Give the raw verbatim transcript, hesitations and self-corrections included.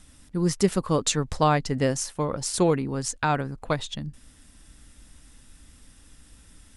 It was difficult to reply to this, for a sortie was out of the question.